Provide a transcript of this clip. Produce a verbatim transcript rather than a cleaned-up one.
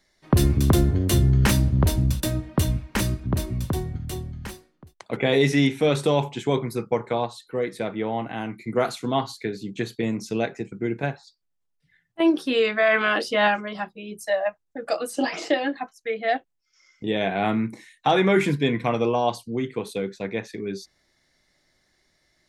Okay, Izzy, first off, just welcome to the podcast. Great to have you on, and congrats from us because you've just been selected for Budapest. Thank you very much. Yeah, I'm really happy to have got the selection. Happy to be here. Yeah. Um, how have the emotions been kind of the last week or so? Because I guess it was